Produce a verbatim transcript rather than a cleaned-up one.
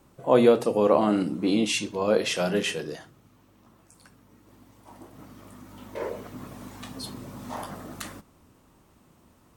آیات قرآن به این شیوه ها اشاره شده.